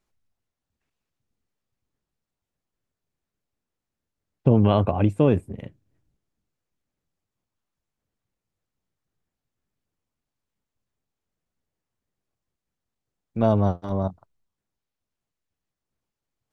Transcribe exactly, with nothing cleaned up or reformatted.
そう、まあなんかありそうですね。まあまあまあ。